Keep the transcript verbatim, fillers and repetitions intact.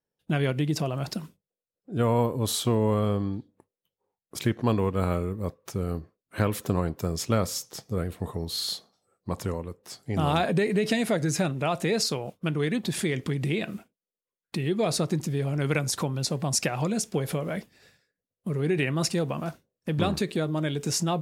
när vi har digitala möten. Ja, och så um, slipper man då det här att uh, hälften har inte ens läst det där informationsmaterialet innan. Nej, det, det kan ju faktiskt hända att det är så, men då är det inte fel på idén. Det är ju bara så att inte vi har en överenskommelse att man ska ha läst på i förväg. Och då är det det man ska jobba med. Ibland mm. tycker jag att man är lite snabb